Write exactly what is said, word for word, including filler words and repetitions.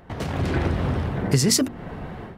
Is this a...